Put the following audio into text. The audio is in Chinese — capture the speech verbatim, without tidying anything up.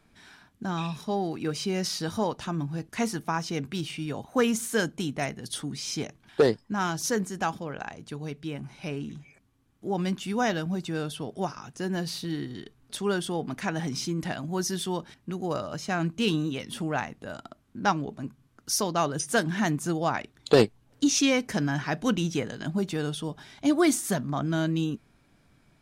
然后有些时候他们会开始发现必须有灰色地带的出现，对，那甚至到后来就会变黑。我们局外人会觉得说，哇，真的是除了说我们看了很心疼，或是说如果像电影演出来的让我们受到了震撼之外，对，一些可能还不理解的人会觉得说，哎，为什么呢？你